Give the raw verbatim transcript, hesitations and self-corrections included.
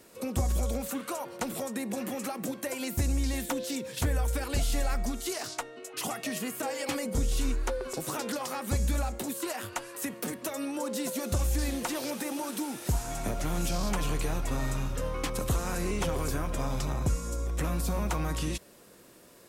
On doit prendre on fout le camp, on prend des bonbons de la bouteille, les ennemis les outils, je vais leur faire lécher la gouttière. Je crois que je vais salir mes Gucci. On fera de l'or avec de la poussière. Ces putains de maudits yeux d'enfieux, ils me diront des mots doux. Y'a plein de gens mais je regarde pas. T'as trahi, j'en reviens pas. Plein de sang dans ma quiche.